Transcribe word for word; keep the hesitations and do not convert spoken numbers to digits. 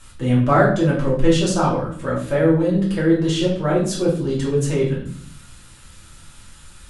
They embarked in a propitious hour, for a fair wind carried the ship right swiftly to its haven.